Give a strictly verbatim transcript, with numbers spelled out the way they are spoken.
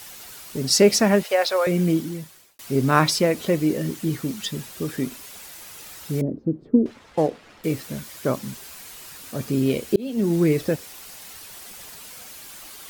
Den seksoghalvfjerds-årige Emilie ved Marshall-klaveret i Huset på Fyn. Det er altså to år efter dommen, og det er en uge efter